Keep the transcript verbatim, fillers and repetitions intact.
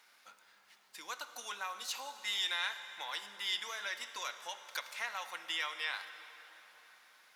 ถือว่าตระกูลเรานี่โชคดีนะหมอยินดีด้วยเลยที่ตรวจพบกับแค่เราคนเดียวเนี่ย